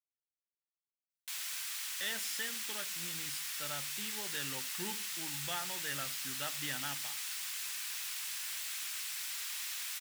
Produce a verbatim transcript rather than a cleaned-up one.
Es centro administrativo del Club Urbano de la ciudad de Anapa.